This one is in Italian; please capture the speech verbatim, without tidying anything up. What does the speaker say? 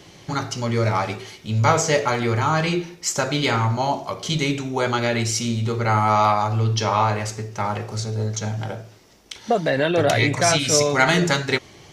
un attimo gli orari. In base agli orari stabiliamo chi dei due magari si dovrà alloggiare, aspettare, cose del genere. Va bene, allora Perché in così caso... sicuramente andremo